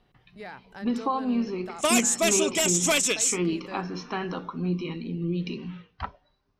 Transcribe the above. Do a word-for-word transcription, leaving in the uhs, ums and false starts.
Yeah. And Before Dublin, music, Five special guest treasures as a stand-up comedian in reading.